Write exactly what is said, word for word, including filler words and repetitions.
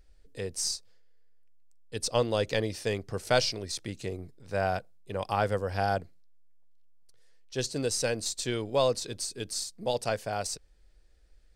It's it's unlike anything, professionally speaking, that, you know, I've ever had. Just in the sense, too, well, it's it's it's multifaceted.